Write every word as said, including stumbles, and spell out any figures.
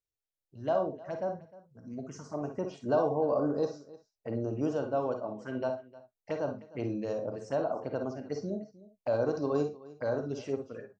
لو كتب ممكن الشخص ما يكتبش، لو هو قال له if إن الuser دوّة أو المستخدم ده كتب ال الرسالة أو كتب مثلًا اسمه، اعرض له إيه، اعرض له الشيء الفلاني.